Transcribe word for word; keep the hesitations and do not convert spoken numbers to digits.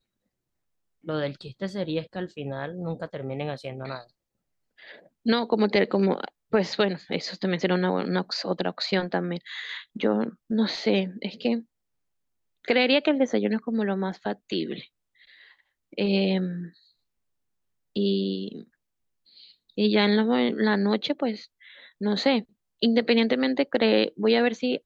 Lo del chiste sería es que al final nunca terminen haciendo nada. No, como te, como, pues bueno, eso también será una, bu- una ox- otra opción también. Yo no sé, es que creería que el desayuno es como lo más factible. Em, y, y ya en la, ma- la noche, pues, no sé, independientemente, cre- voy a ver si